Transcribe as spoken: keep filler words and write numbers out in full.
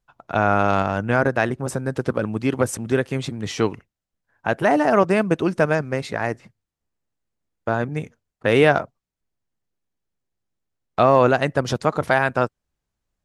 آه نعرض عليك مثلا ان انت تبقى المدير بس مديرك يمشي من الشغل، هتلاقي لا اراديا بتقول تمام ماشي عادي. فاهمني؟ فهي اه لا انت مش هتفكر في اي حاجه انت.